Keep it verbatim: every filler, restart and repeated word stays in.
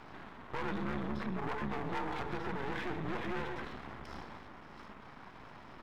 قال الإمام مسلم رحمه الله حدثنا يحيى بن يحيى